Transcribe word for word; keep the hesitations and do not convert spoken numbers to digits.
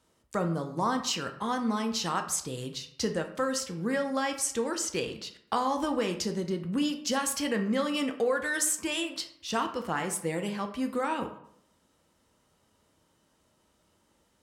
From the launch your online shop stage to the first real-life store stage, all the way to the did we just hit a million orders stage, Shopify's there to help you grow.